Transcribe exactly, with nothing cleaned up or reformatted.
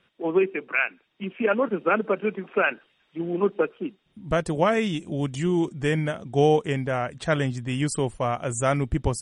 although it's a brand. If you are not a ZANU Patriotic Front, you will not succeed. But why would you then go and uh, challenge the use of uh, ZANU People's